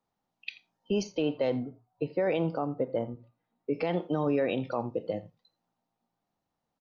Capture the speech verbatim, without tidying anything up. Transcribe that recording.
He stated, If you're incompetent, you can't know you're incompetent.